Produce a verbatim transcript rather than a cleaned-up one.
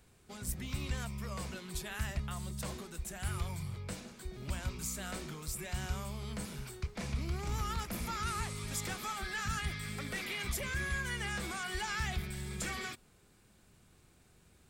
It's been a problem, child. I'm on talk of the town when the sun goes down. Wanna fight, discover life. I'm making time in my life.